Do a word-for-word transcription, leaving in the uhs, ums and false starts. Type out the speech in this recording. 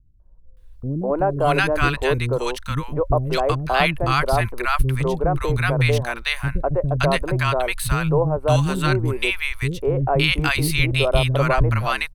ਉਹਨਾਂ ਕਾਲਜਾਂ ਦੀ ਖੋਜ ਕਰੋ ਜੋ ਅਪਲਾਈਡ ਆਰਟਸ ਐਂਡ ਕਰਾਫਟ ਵਿੱਚ ਪ੍ਰੋਗਰਾਮ ਪੇਸ਼ ਕਰਦੇ ਹਨ ਅਤੇ ਅਕਾਦਮਿਕ ਸਾਲ ਦੋ ਹਜ਼ਾਰ ਉੱਨੀ ਵੀਹ ਵਿੱਚ ਏ ਆਈ ਸੀ ਟੀ ਈ ਦੁਆਰਾ ਪ੍ਰਵਾਨਿਤ